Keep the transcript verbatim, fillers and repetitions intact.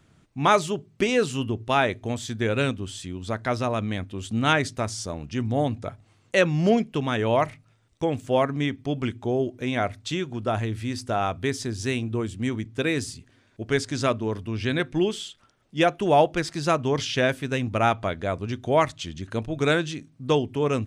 Mas o peso do pai, considerando-se os acasalamentos na estação de monta, é muito maior, conforme publicou em artigo da revista A B C Z em dois mil e treze o pesquisador do Geneplus e atual pesquisador-chefe da Embrapa Gado de Corte de Campo Grande, doutor